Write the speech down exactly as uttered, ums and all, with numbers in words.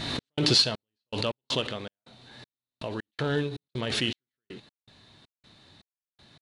front assembly. So I'll double click on that. I'll return to my feature tree.